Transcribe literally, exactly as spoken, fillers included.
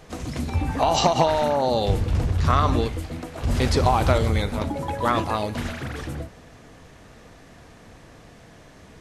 Oh, combo into. Oh, I thought I was gonna land on ground pound.